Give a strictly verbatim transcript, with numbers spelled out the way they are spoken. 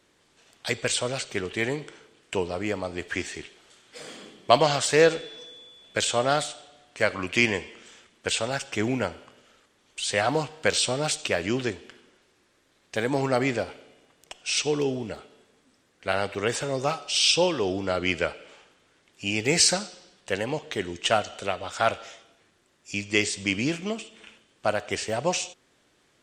Hay personas que lo tienen todavía más difícil. Vamos a ser personas que aglutinen, personas que unan, seamos personas que ayuden. Tenemos una vida, solo una. La naturaleza nos da solo una vida y en esa tenemos que luchar, trabajar y desvivirnos para que seamos